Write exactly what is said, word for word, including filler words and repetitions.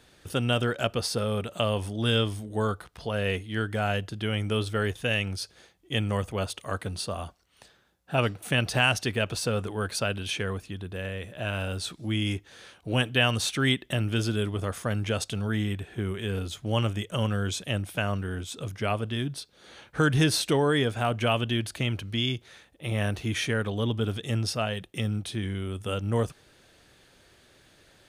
with another episode of Live, Work, Play, your guide to doing those very things in Northwest Arkansas. Have a fantastic episode that we're excited to share with you today as we went down the street and visited with our friend Justin Reed, who is one of the owners and founders of Java Dudes. Heard his story of how Java Dudes came to be, and he shared a little bit of insight into the North.